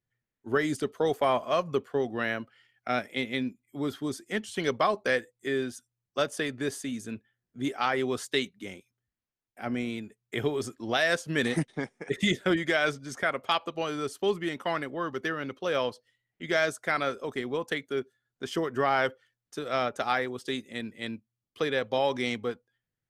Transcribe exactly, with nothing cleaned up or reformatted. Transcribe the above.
raise the profile of the program. Uh, and, and what's, what's interesting about that is, let's say this season, the Iowa State game. I mean, it was last minute. You know, you guys just kind of popped up on it. It was supposed to be Incarnate Word, but they were in the playoffs. You guys kind of, okay, we'll take the the short drive to uh, to Iowa State and and play that ball game. But